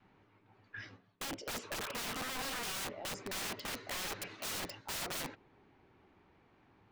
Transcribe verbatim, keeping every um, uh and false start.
It is occasionally known as Mountain Oak and Almond.